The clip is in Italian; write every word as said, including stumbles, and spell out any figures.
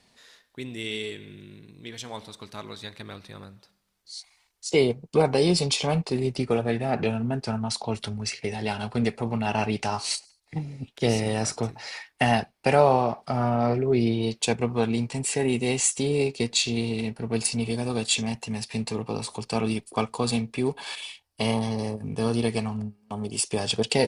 Quindi mm, mi piace molto ascoltarlo, sì, anche a me ultimamente. Sì, guarda, io sinceramente ti dico la verità, generalmente non ascolto musica italiana, quindi è proprio una rarità Eh sì, che ascolto. infatti. Però eh, lui, cioè proprio l'intensità dei testi, che ci, proprio il significato che ci mette, mi ha spinto proprio ad ascoltarlo di qualcosa in più e devo dire che non, non mi dispiace, perché